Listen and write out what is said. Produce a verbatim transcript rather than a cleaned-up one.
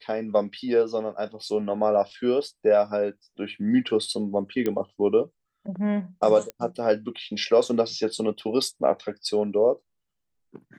kein Vampir, sondern einfach so ein normaler Fürst, der halt durch Mythos zum Vampir gemacht wurde. Mhm. Aber der hatte halt wirklich ein Schloss und das ist jetzt so eine Touristenattraktion dort.